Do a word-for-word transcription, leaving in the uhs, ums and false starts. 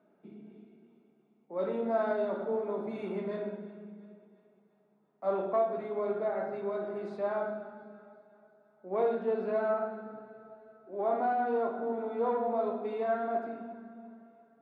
ولما يكون فيه من القبر والبعث والحساب والجزاء وما يكون يوم القيامة